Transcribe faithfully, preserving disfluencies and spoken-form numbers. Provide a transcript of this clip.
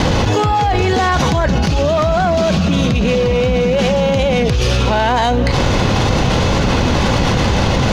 ôi là con phố thì hoàng